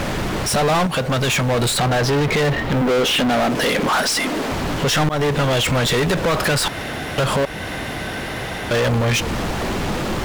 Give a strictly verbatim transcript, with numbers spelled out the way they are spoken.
سلام خدمت شما دوستان عزیزی که امروز شنونده ما هستیم. خوش آمدید به مجموعه جدید پادکست خود.